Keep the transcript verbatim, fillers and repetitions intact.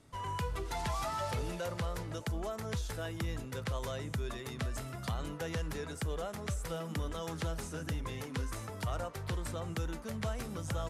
Тыңдарманды кубанычка енді қалай бөлейміз, кандай әндер соранызда мынау жақсы демейміз. Қарап тұрсам бір күн баймыз.